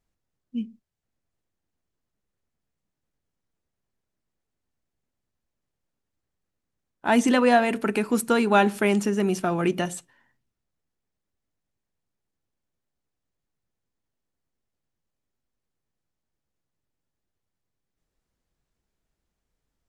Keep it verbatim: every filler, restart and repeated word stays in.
Sí. Ay, sí la voy a ver porque justo igual Friends es de mis favoritas.